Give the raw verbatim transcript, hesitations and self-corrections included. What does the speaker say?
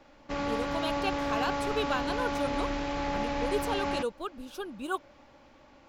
এরকম একটা খারাপ ছবি বানানোর জন্য আমি পরিচালকের ওপর ভীষণ বিরক্ত।